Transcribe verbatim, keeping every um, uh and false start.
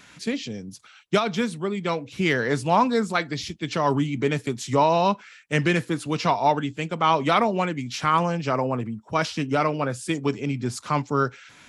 politicians. Y'all just really don't care. As long as like the shit that y'all read benefits y'all and benefits what y'all already think about, y'all don't want to be challenged. Y'all don't want to be questioned. Y'all don't want to sit with any discomfort.